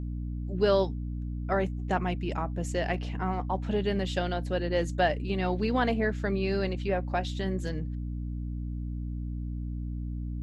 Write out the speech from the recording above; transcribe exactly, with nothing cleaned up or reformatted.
will, or that might be opposite. I can't, I'll, I'll put it in the show notes what it is, but you know, we want to hear from you. And if you have questions and